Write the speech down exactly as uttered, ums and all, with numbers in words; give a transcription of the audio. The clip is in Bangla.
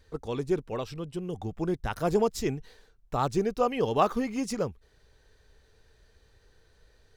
কলেজের পড়াশোনার জন্য গোপনে টাকা জমাচ্ছেন তা জেনে তো আমি অবাক হয়ে গিয়েছিলাম!